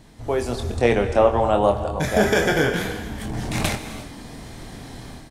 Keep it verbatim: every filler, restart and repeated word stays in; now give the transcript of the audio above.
Poisonous potato, tell everyone I love them, okay?